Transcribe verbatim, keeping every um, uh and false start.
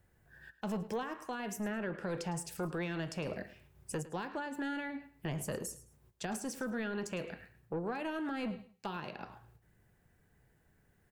of a Black Lives Matter protest for Breonna Taylor. It says Black Lives Matter, and it says justice for Breonna Taylor, right on my bio.